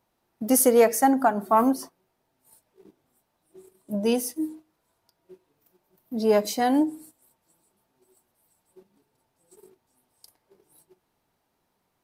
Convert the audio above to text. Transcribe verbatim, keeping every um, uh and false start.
This reaction confirms this reaction